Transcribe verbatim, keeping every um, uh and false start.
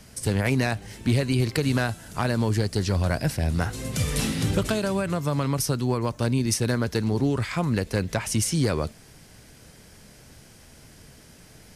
مستمعين بهذه الكلمة على موجات الجوهرة أف أم. في القيروان نظم المرصد الوطني لسلامة المرور حملة تحسيسية